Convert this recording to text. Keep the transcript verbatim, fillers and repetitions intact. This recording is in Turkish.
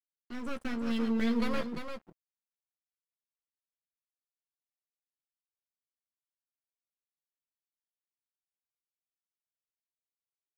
zaten yani mengene